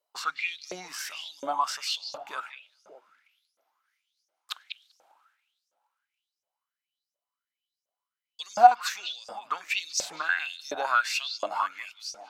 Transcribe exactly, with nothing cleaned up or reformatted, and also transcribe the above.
Och så Gud visar med massa saker. Och de här två, de finns med i det här sammanhanget.